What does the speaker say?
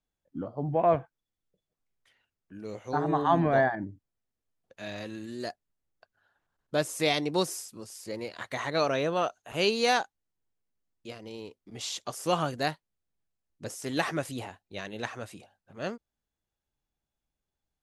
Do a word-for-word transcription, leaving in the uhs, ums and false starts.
لحوم بقر. لحمة لحوم حمرا بقر. يعني. آه لا. بس يعني بص بص يعني حاجة حاجة قريبة هي. يعني مش أصلها ده. بس اللحمة فيها يعني لحمة فيها تمام.